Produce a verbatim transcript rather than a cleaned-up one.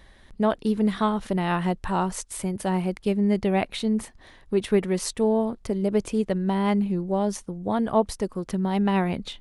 Not even half an hour had passed since I had given the directions which would restore to liberty the man who was the one obstacle to my marriage.